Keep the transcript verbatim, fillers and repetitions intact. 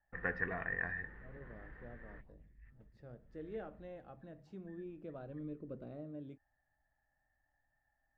पता चला आया है। अरे वाह, क्या बात है। अच्छा चलिए, आपने आपने अच्छी मूवी के बारे में मेरे को बताया है, मैं लिख